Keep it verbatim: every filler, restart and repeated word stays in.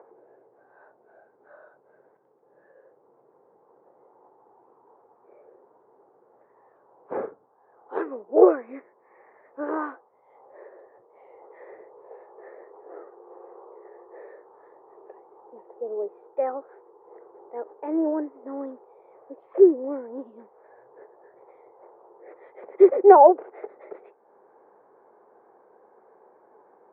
I'm a warrior. Uh, you have to get away stealth without anyone knowing which team we're in. Nope.